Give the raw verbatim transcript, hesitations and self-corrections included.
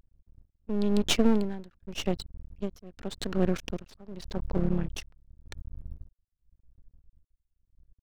Мне ничего не надо включать. Я тебе просто говорю, что Руслан бестолковый мальчик.